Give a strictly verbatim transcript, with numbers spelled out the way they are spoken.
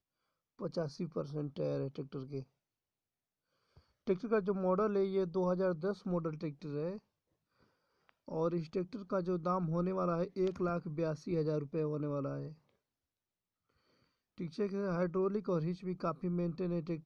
पचासी percent tyre है tractor के। ट्रैक्टर का जो मॉडल है ये दो हज़ार दस मॉडल ट्रैक्टर है और इस ट्रैक्टर का जो दाम होने वाला है एक लाख बयासी हज़ार रुपये होने वाला है। ट्रैक्टर के हाइड्रोलिक और हिच भी काफ़ी मेंटेन है।